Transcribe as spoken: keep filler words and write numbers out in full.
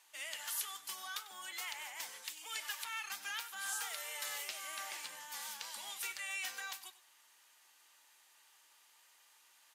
Eu sou tua mulher, muita farra pra você. Convidei até o